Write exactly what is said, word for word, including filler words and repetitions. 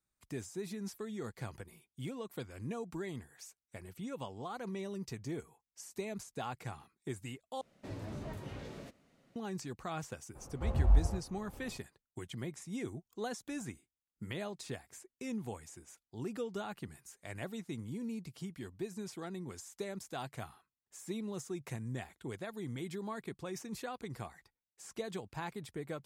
Decisions for your company. You look for the no-brainers. And if you have a lot of mailing to do, Stamps dot com is the streamlines your processes to make your business more efficient, which makes you less busy. Mail checks, invoices, legal documents, and everything you need to keep your business running with Stamps dot com. Seamlessly connect with every major marketplace and shopping cart. Schedule package pickups